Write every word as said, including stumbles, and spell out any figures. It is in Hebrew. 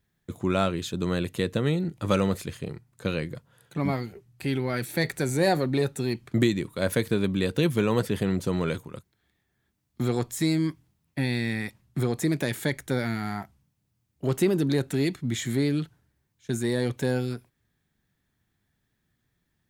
מולקולרי שדומה לקטמין, אבל לא מצליחים כרגע. כלומר, כאילו האפקט הזה, אבל בלי הטריפ. בדיוק, האפקט הזה בלי הטריפ, ולא מצליחים למצוא מולקולה. ורוצים, אה, ורוצים את האפקט, ה... רוצים את זה בלי הטריפ, בשביל שזה יהיה יותר...